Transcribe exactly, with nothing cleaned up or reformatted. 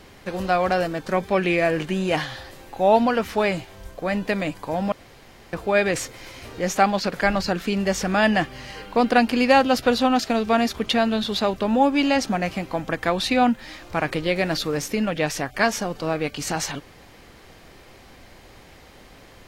Segunda hora de Metrópoli al día. ¿Cómo le fue? Cuénteme, ¿cómo le fue el jueves? Ya estamos cercanos al fin de semana. Con tranquilidad, las personas que nos van escuchando en sus automóviles, manejen con precaución para que lleguen a su destino, ya sea a casa o todavía quizás al